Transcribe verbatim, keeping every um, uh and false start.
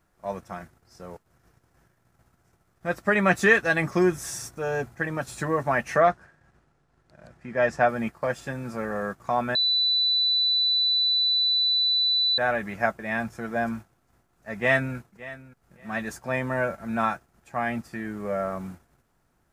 all the time. So that's pretty much it. That includes the pretty much tour of my truck. Uh, if you guys have any questions or comments, that I'd be happy to answer them. Again, again, my disclaimer: I'm not trying to um,